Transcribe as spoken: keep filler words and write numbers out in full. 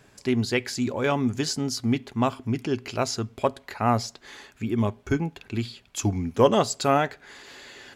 dem Sexy, eurem Wissens-Mitmach-Mittelklasse-Podcast, wie immer pünktlich zum Donnerstag.